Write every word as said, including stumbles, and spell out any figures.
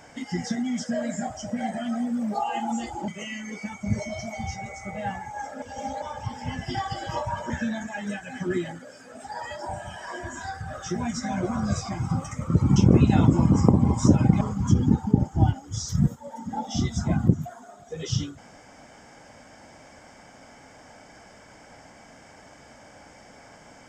He continues to his up to be Daniel and Ryan on that very comfortable control. She gets the bell. Picking away at the Korean. She waits now to win this game. She beat out one. So going to the quarterfinals. Shivska finishing.